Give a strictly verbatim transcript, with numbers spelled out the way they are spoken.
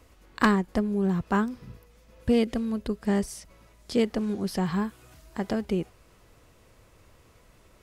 A. Temu lapang, B. Temu tugas, C. Temu usaha, atau D.